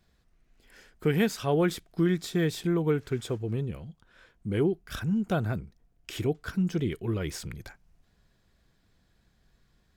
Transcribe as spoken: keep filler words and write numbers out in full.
그해 사월 십구일치의 실록을 들춰보면요, 매우 간단한 기록 한 줄이 올라 있습니다.